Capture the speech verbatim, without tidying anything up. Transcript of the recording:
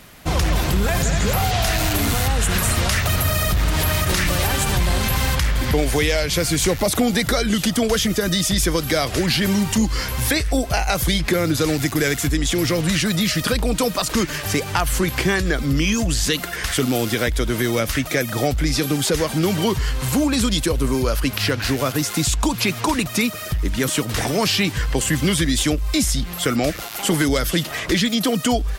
Let's go! Bon voyage, ça c'est sûr, parce qu'on décolle, nous quittons Washington D C, c'est votre gars Roger Moutou, V O A Afrique. Nous allons décoller avec cette émission aujourd'hui, jeudi. Je suis très content parce que c'est African Music, seulement en direct de V O A Afrique. Quel grand plaisir de vous savoir nombreux, vous les auditeurs de V O A Afrique, chaque jour à rester scotchés, connectés et bien sûr branchés pour suivre nos émissions ici seulement sur V O A Afrique. Et j'ai dit tantôt